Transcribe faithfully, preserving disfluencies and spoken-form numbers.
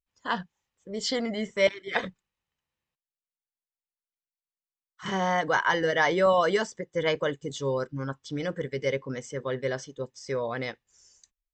Ah, vicini di serie. Eh, gua- allora, io, io aspetterei qualche giorno, un attimino per vedere come si evolve la situazione.